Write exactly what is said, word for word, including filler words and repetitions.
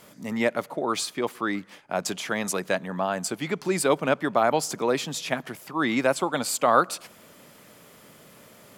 And yet, of course, feel free uh, to translate that in your mind. So if you could please open up your Bibles to Galatians chapter three, that's where we're going to start.